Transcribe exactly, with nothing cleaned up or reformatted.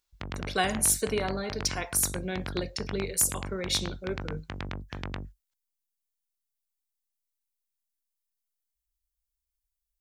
The plans for the Allied attacks were known collectively as Operation Oboe.